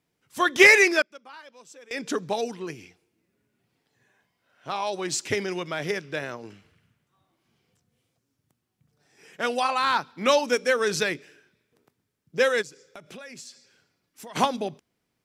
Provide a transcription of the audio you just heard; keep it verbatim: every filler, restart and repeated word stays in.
Forgetting that the Bible said, enter boldly. I always came in with my head down. And while I know that there is a, there is a place for humble